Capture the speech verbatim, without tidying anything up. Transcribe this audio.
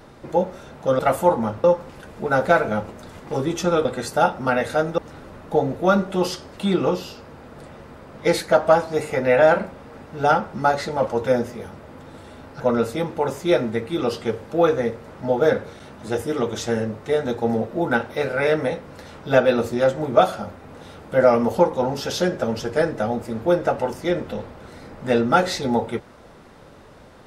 con otra forma, una carga, o dicho de lo que está manejando, con cuántos kilos es capaz de generar la máxima potencia. Con el cien por cien de kilos que puede mover, es decir, lo que se entiende como una R M, la velocidad es muy baja, pero a lo mejor con un sesenta, un setenta, un cincuenta por ciento del máximo que